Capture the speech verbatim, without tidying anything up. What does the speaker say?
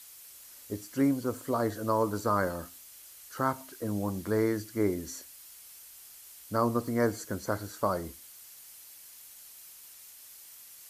its dreams of flight and all desire, trapped in one glazed gaze. Now nothing else can satisfy.